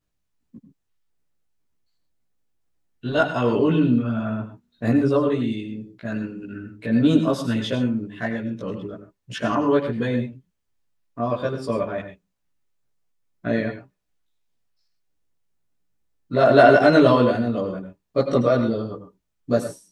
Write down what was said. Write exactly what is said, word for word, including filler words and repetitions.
لا بقول آه، هاني صبري كان كان مين اصلا هشام حاجه اللي انت قلته ده؟ مش كان عمرو واكد باين؟ اه خالد صالح، ايوه. ايوه. لا لا لا، انا اللي هقولها، انا اللي هقولها بطل بقى ال- بس